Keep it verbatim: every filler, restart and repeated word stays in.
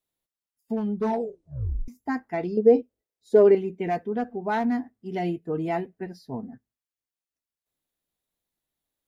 fundó una revista Caribe sobre literatura cubana y la editorial Persona.